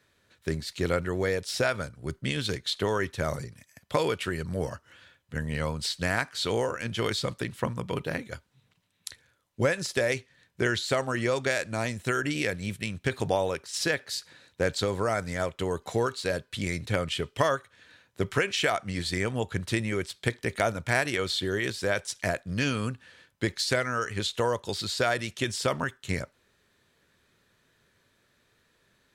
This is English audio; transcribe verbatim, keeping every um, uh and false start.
Things get underway at seven with music, storytelling, poetry, and more. Bring your own snacks or enjoy something from the bodega. Wednesday, there's summer yoga at nine thirty and evening pickleball at six. That's over on the outdoor courts at Peaine Township Park. The Print Shop Museum will continue its Picnic on the Patio series. That's at noon. Bick Center Historical Society Kids Summer Camp